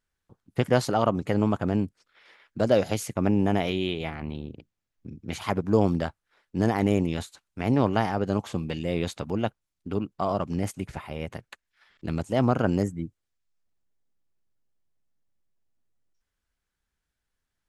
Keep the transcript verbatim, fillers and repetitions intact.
الفكره اصلا الاغرب من كده ان هم كمان بداوا يحس كمان ان انا ايه يعني، مش حابب لهم ده، ان انا اناني يا اسطى، مع اني والله ابدا اقسم بالله يا اسطى بقول لك دول اقرب ناس ليك في حياتك. لما تلاقي مره الناس دي.